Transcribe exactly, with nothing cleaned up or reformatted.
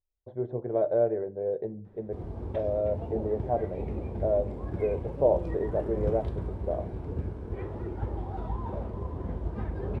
as we were talking about earlier in the in in the uh, in the academy, um, the the fox that is like really erratic and stuff.